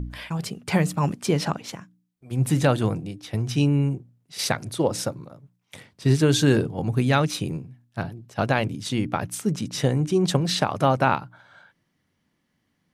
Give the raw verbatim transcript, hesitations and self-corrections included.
然后请 Terence 帮我们介绍一下。名字叫做你曾经想做什么，其实就是我们会邀请啊乔大理事把自己曾经从小到大